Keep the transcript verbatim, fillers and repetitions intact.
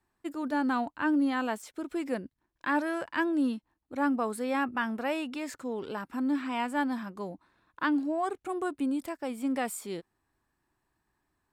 फैगौ दानाव आंनि आलासिफोर फैगोन, आरो आंनि रांबावजाया बांद्राय गेसखौ लाफानो हाया जानो हागौ। आं हरफ्रोमबो बिनि थाखाय जिंगा सियो।